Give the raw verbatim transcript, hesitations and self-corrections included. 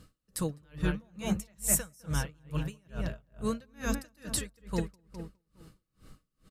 betonar hur många intressen som är involverade. Under mötet uttryckte Putin